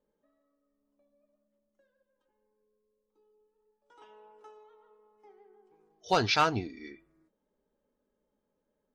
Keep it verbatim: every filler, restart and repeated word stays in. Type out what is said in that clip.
浣纱女。